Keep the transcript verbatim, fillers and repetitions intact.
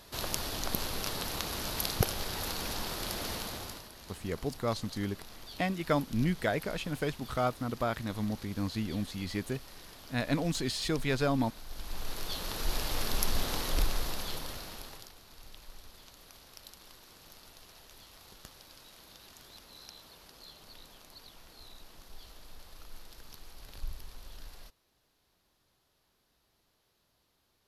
Via podcast natuurlijk. En je kan nu kijken als je naar Facebook gaat, naar de pagina van Motti, dan zie je ons hier zitten. Uh, en ons is Sylvia Zijlman.